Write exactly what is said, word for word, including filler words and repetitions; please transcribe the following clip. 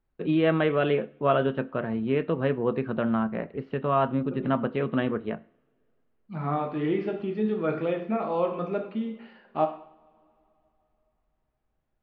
तो ईएमआई वाली वाला जो चक्कर है, ये तो भाई बहुत ही खतरनाक है। इससे तो आदमी को जितना बचे उतना ही बढ़िया। हाँ, तो यही सब चीजें जो वर्क लाइफ ना, और मतलब कि